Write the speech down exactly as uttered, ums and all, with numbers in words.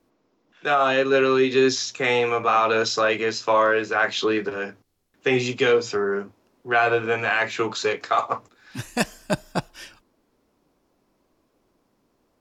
No, it literally just came about us, like, as far as actually the things you go through, rather than the actual sitcom.